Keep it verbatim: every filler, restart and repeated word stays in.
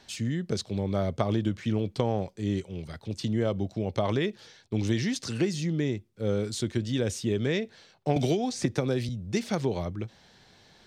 dessus parce qu'on en a parlé depuis longtemps et on va continuer à beaucoup en parler. Donc, je vais juste résumer euh, ce que dit la C M A. En gros, c'est un avis défavorable